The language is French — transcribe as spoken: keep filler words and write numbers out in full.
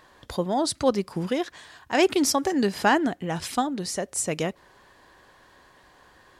Provence pour découvrir, avec une centaine de fans, la fin de cette saga.